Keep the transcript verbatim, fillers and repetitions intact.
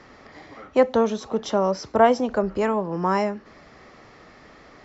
я тоже скучала с праздником первого мая